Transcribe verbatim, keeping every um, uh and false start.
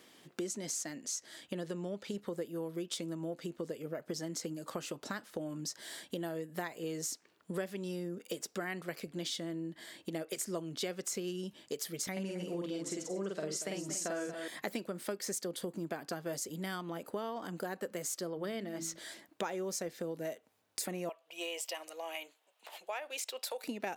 business sense. You know, the more people that you're reaching, the more people that you're representing across your platforms, you know, that is revenue, it's brand recognition, you know, it's longevity, it's retaining the audience, it's all of those things. So I think when folks are still talking about diversity now, I'm like, well, I'm glad that there's still awareness, mm. but I also feel that twenty odd years down the line, why are we still talking about